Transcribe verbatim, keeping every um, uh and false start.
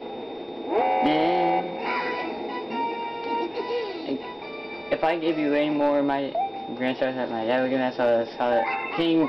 Man. If I give you any more of my grandstars at my dad, we're gonna have to saw King